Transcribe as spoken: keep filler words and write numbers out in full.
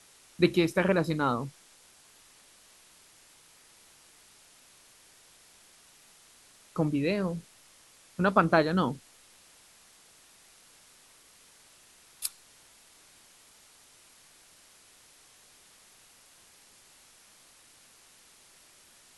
¿De qué está relacionado? Con video. Una pantalla, no.